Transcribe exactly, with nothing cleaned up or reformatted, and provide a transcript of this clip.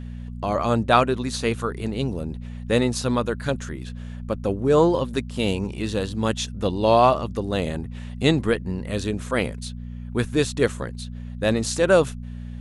are undoubtedly safer in England than in some other countries, but the will of the king is as much the law of the land in Britain as in France, with this difference, that instead of